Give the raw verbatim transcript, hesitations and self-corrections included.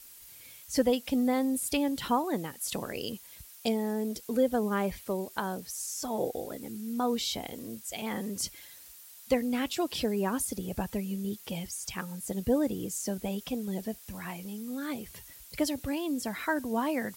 so they can then stand tall in that story and live a life full of soul and emotions and their natural curiosity about their unique gifts, talents, and abilities, so they can live a thriving life. Because our brains are hardwired